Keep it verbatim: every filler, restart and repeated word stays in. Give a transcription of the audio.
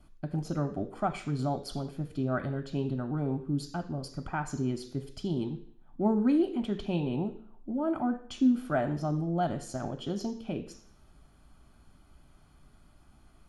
A considerable crush results when fifty are entertained in a room whose utmost capacity is fifteen. We're re-entertaining one or two friends on the lettuce sandwiches and cakes.